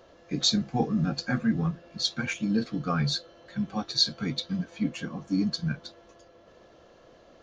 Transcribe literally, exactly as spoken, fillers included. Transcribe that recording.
It's important that everyone, especially little guys, can participate in the future of the Internet.